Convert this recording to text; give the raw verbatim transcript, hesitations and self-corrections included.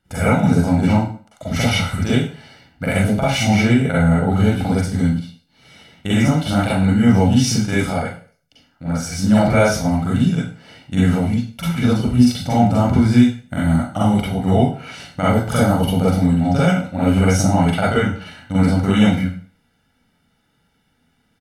talents, elles attendent des gens qu'on cherche à recruter, mais elles ne vont pas changer euh, au gré du contexte économique. Et l'exemple qui incarne le mieux aujourd'hui, c'est le télétravail. On a ça s'est mis en place pendant le Covid, et aujourd'hui, toutes les entreprises qui tentent d'imposer euh, un retour au bureau, bah, prennent un retour de bâton monumental. On l'a vu récemment avec Apple, dont les employés ont pu